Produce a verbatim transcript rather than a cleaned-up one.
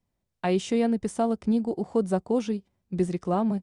А еще я написала книгу «Уход за кожей» без рекламы